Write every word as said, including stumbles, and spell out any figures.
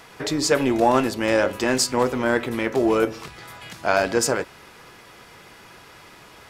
two seventy-one is made out of dense North American maple wood. Uh, it does have a